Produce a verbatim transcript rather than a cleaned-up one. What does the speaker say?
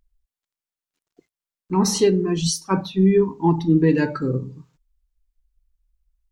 L'ancienne magistrature en tombait d'accord.